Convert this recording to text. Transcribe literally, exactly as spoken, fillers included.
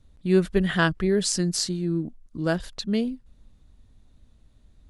You have been happier since you left me?